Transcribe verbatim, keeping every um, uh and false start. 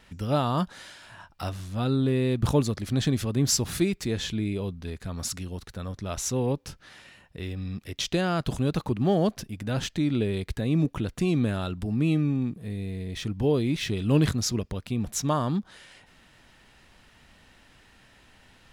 סדרה, אבל uh, בכל זאת, לפני שנפרדים סופית, יש לי עוד uh, כמה סגירות קטנות לעשות. Um, את שתי התוכניות הקודמות הקדשתי לקטעים מוקלטים מהאלבומים uh, של בוי, שלא נכנסו לפרקים עצמם,